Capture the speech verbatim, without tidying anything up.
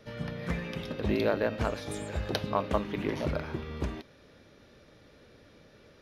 Jadi kalian harus nonton videonya lah.